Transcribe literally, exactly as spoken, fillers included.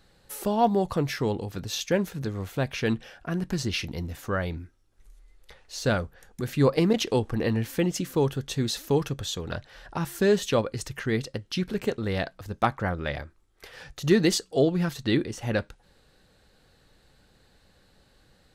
far more control over the strength of the reflection and the position in the frame. So, with your image open in Infinity Photo two's Photo Persona, our first job is to create a duplicate layer of the background layer. To do this, all we have to do is head up